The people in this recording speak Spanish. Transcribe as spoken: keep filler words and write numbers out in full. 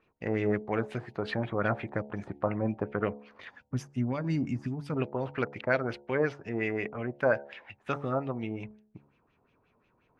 eh, por esta situación geográfica principalmente, pero pues igual y, y si gustas lo podemos platicar después. Eh, ahorita está sonando mi,